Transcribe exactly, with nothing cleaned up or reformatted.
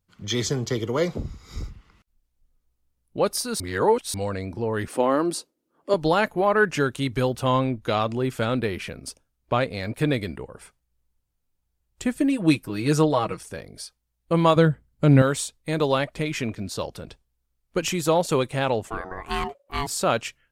Jason, take it away. What's this? Morning Glory Farms, a Blackwater jerky built on godly foundations, by Anne Kniggendorf. Tiffany Weekly is a lot of things. A mother, a nurse, and a lactation consultant. But she's also a cattle farmer. As such,